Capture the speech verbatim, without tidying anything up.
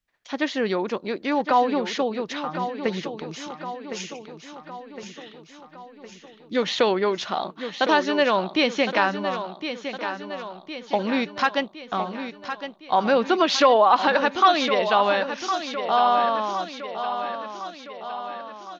它就是有一种又又高又瘦又长的一种东西，又瘦又长。那它是那种电线杆吗？电线杆，红绿，它跟红绿，它跟哦没有这么瘦啊，还还胖一点稍微，还胖一点稍微，胖一点稍微，胖一点稍微。